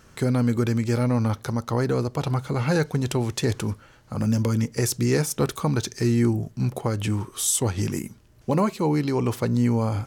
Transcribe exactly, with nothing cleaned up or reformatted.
Ukiwa na migode migerano na kama kawaida wazapata makala haya kwenye tovuti yetu anwani ambayo ni s b s dot com dot a u mkwaju Swahili. Wanawake wawili waliofanyiwa